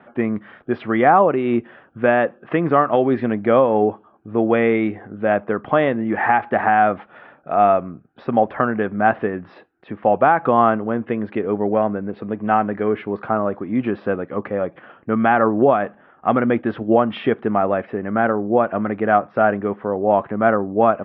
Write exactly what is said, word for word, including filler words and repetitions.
this reality that things aren't always going to go the way that they're planned, and you have to have um, some alternative methods to fall back on when things get overwhelmed. And something non-negotiable is kind of like what you just said, like, okay, like no matter what, I'm going to make this one shift in my life today. No matter what, I'm going to get outside and go for a walk. No matter what,